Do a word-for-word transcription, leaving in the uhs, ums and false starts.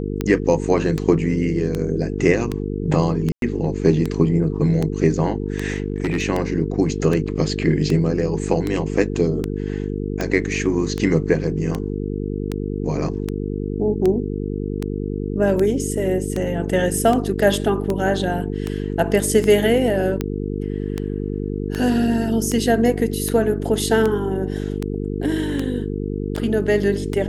Il y a parfois, j'introduis euh, la Terre dans le livre. En fait, j'introduis notre monde présent et je change le cours historique parce que j'aimerais les reformer en fait euh, à quelque chose qui me plairait bien. Voilà. Mhm. Bah oui, c'est, c'est intéressant. En tout cas, je t'encourage à, à persévérer. Euh, euh, on ne sait jamais que tu sois le prochain euh, prix Nobel de littérature.